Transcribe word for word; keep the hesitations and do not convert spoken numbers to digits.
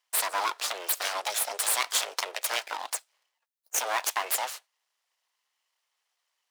Several options for how this intersection can be tackled. Some are expensive,